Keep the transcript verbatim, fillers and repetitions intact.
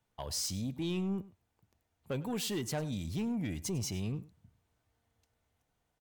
好，习兵。本故事将以英语进行。